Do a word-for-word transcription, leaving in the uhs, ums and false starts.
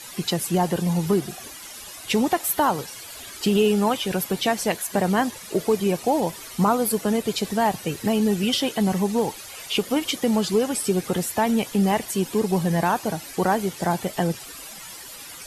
під час ядерного вибуху. Чому так сталося? Тієї ночі розпочався експеримент, у ході якого мали зупинити четвертий, найновіший енергоблок, щоб вивчити можливості використання інерції турбогенератора у разі втрати електричності.